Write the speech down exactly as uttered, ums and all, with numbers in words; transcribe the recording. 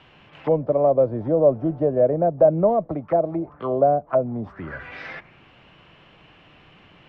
contra la decisió del jutge Llarena de no aplicar-li l'amnistia.